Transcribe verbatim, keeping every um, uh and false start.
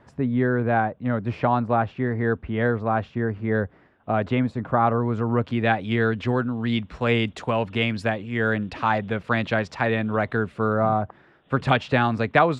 It's the year that, you know, Deshaun's last year here, Pierre's last year here. Uh, Jamison Crowder was a rookie that year. Jordan Reed played twelve games that year and tied the franchise tight end record for uh, for touchdowns. Like, that was